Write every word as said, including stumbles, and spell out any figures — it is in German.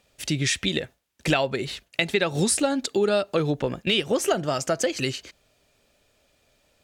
heftige Spiele, glaube ich. Entweder Russland oder Europa. Nee, Russland war es tatsächlich.